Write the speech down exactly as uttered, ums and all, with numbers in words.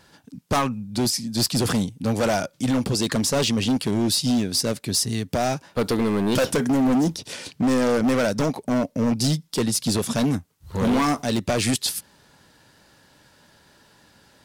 parle de, de schizophrénie. Donc voilà, ils l'ont posé comme ça. J'imagine qu'eux aussi euh, savent que c'est pas pathognomonique. pathognomonique mais, euh, mais voilà, donc on, on dit qu'elle est schizophrène. Ouais. Au moins, elle n'est pas juste